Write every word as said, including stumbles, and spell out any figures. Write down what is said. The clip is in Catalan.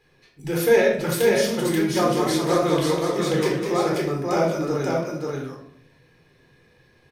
De fet, de fet, l'explicat del Serrat del Llop és aquest pla esmentat en darrer lloc.